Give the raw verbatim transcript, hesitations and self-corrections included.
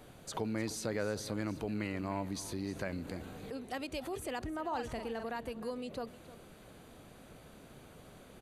Scommessa che adesso viene un po' meno, visti i tempi. Avete forse la prima volta che lavorate gomito a